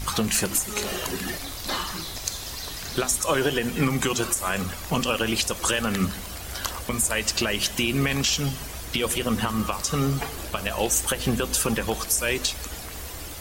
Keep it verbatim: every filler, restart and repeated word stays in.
achtundvierzig. Lasst eure Lenden umgürtet sein und eure Lichter brennen und seid gleich den Menschen, die auf ihren Herrn warten, wann er aufbrechen wird von der Hochzeit